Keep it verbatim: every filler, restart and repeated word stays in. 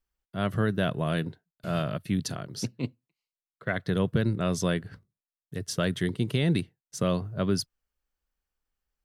I've heard that line uh, a few times. Cracked it open. I was like, it's like drinking candy. So I was